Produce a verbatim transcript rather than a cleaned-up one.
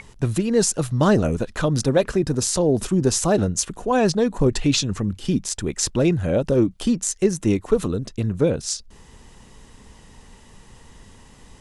The Venus of Milo that comes directly to the soul through the silence requires no quotation from Keats to explain her, though Keats is the equivalent in verse.